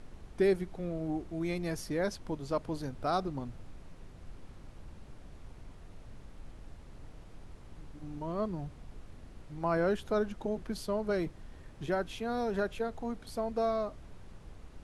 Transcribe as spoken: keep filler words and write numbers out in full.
teve com o I N S S, pô, dos aposentados, mano. Mano, maior história de corrupção, velho. Já tinha, já tinha a corrupção da,